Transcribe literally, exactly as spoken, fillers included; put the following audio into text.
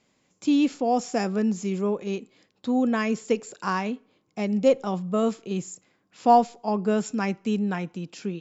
T four seven zero eight two nine six I and date of birth is fourth August nineteen ninety three